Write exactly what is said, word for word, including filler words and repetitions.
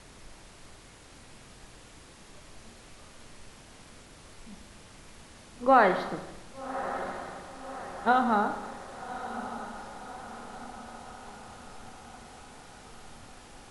Gosto. Aham.